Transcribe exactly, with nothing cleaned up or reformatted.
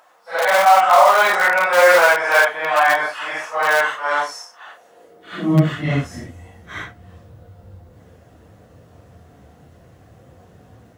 Second one, how do I written there exactly minus t squared plus two t c.